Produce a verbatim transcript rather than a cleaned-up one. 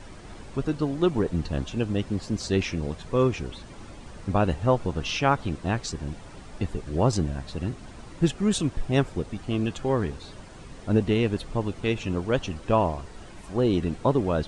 with a deliberate intention of making sensational exposures. And by the help of a shocking accident, if it was an accident, his gruesome pamphlet became notorious. On the day of its publication, a wretched dog, flayed and otherwise